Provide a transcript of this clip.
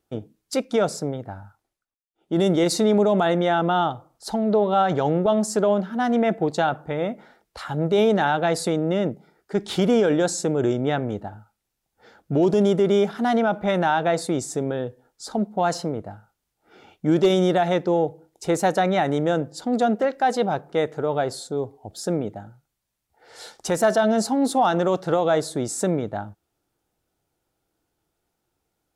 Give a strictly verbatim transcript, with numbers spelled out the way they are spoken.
찢기었습니다. 이는 예수님으로 말미암아 성도가 영광스러운 하나님의 보좌 앞에 담대히 나아갈 수 있는 그 길이 열렸음을 의미합니다. 모든 이들이 하나님 앞에 나아갈 수 있음을 선포하십니다. 유대인이라 해도 제사장이 아니면 성전 뜰까지 밖에 들어갈 수 없습니다. 제사장은 성소 안으로 들어갈 수 있습니다.